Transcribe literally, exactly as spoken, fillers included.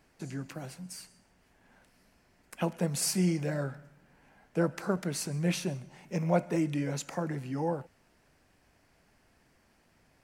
of your presence. Help them see their, their purpose and mission in what they do as part of your